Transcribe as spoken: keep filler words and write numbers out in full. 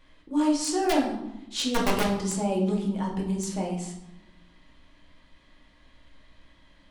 "Why, sir," she began to say, looking up in his face,